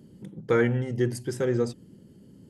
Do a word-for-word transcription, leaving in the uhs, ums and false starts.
Tu as une idée de spécialisation?